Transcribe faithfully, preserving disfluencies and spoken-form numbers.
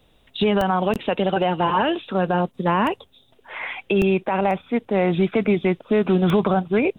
Je viens d'un endroit qui s'appelle Roberval, sur le bord du lac. Et par la suite, euh, j'ai fait des études au Nouveau-Brunswick.